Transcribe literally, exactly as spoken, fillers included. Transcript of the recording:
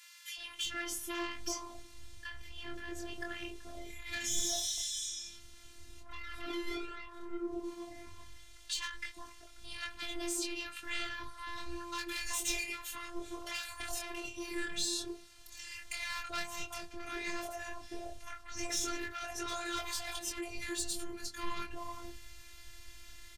Future set of Yoga's Weekly. Chuck, you have been in the studio for how long? I've been in the studio for over thirty years. And I think that what I have to, what I'm really excited about is, obviously after thirty years, this room is gone.